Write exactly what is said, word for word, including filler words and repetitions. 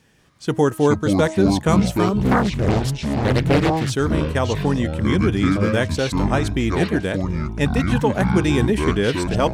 Support for Perspectives comes from dedicated to serving California communities with access to high-speed internet and digital equity initiatives to help